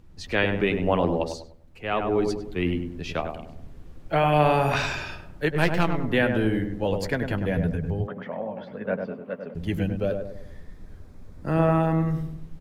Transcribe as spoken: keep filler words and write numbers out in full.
This game being won or lost. Cowboys v the Sharkies. Uh, it may come down to, well, it's going to come down to their ball control, obviously. That's a, that's a given, but... Um,